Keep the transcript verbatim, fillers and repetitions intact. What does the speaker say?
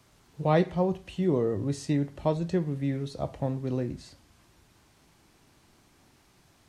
Wipeout Pure received positive reviews upon release.